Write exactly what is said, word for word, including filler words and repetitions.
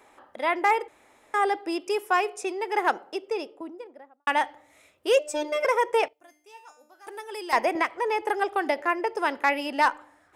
രണ്ടായിരത്തി നാല് P T five ചിഹ്നഗ്രഹം ഇത്തിരി കുഞ്ഞൻ ഗ്രഹമാണ്. ഈ ചിഹ്നഗ്രഹത്തെ പ്രത്യേക ഉപകരണങ്ങളില്ലാതെ നഗ്നനേത്രങ്ങൾ കൊണ്ട് കണ്ടെത്തുവാൻ കഴിയില്ല.